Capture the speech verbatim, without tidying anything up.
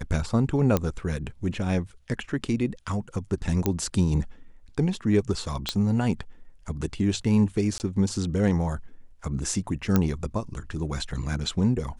I pass on to another thread, which I have extricated out of the tangled skein, the mystery of the sobs in the night, of the tear-stained face of Missus Barrymore, of the secret journey of the butler to the western lattice window.